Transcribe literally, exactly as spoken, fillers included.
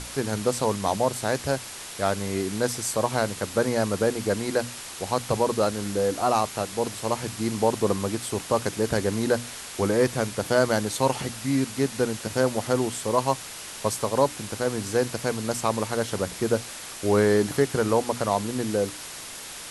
في الهندسه والمعمار ساعتها. يعني الناس الصراحه يعني كانت بانيه مباني جميله، وحتى برضه يعني القلعه بتاعت برضه صلاح الدين برضه لما جيت صورتها كانت لقيتها جميله، ولقيتها انت فاهم يعني صرح كبير جدا انت فاهم وحلو الصراحه. فاستغربت انت فاهم ازاي انت فاهم الناس عملوا حاجه شبه كده. والفكره اللي هم كانوا عاملين